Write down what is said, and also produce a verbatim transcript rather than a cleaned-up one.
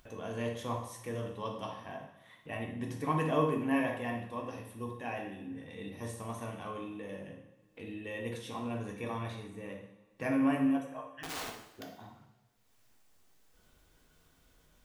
هتبقى زي تشارتس كده بتوضح آه، يعني بتتربط قوي بدماغك، يعني بتوضح الفلو بتاع ال- الحصه مثلا، او الليكتشر اللي انا بذاكرها ماشي ازاي. تعمل مايند مابس او حاجه؟ لا.